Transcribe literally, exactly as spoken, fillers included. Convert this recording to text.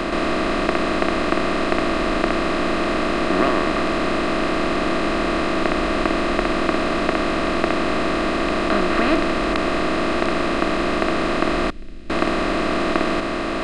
A red